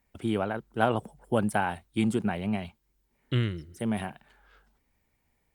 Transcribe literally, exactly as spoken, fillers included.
พี่ว่าแล้วแล้วเราควรจะยืนจุดไหนยังไงอืมใช่ไหมครับ